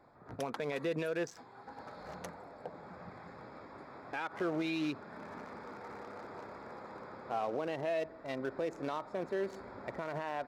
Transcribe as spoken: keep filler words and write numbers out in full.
One thing I did notice, after we uh, went ahead and replaced the knock sensors, I kind of have